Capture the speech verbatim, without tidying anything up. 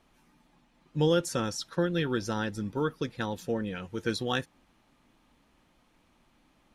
Moulitsas currently resides in Berkeley, California with his wife